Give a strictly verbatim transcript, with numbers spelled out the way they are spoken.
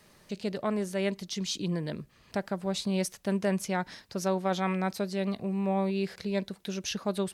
kiedy on jest zajęty czymś innym. Taka właśnie jest tendencja, to zauważam na co dzień u moich klientów, którzy przychodzą z